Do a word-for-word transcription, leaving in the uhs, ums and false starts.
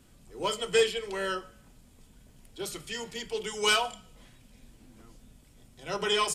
It wasn't a vision where just a few people do well and everybody else